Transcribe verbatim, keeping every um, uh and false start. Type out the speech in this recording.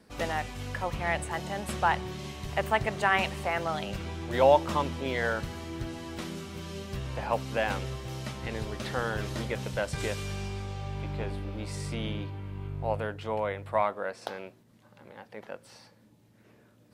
In a coherent sentence, but it's like a giant family. We all come here to help them, and in return, we get the best gift because we see all their joy and progress, and I mean, I think that's